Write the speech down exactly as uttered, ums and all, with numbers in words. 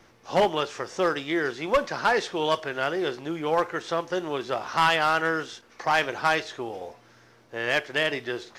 homeless for thirty years. He went to high school up in, I think it was New York or something. It was a high honors private high school. And after that, he just